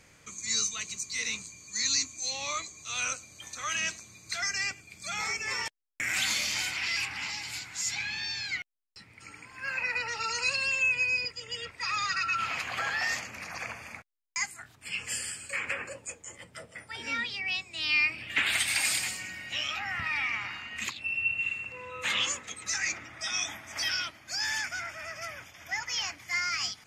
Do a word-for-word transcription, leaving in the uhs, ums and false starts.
It feels like it's getting really warm. Uh, turnip, turnip, turnip! We know you're in there. Hey, no, stop! We'll be inside.